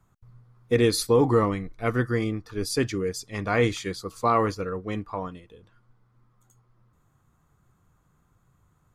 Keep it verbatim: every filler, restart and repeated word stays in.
It is slow-growing, evergreen to deciduous and dioecious with flowers that are wind-pollinated.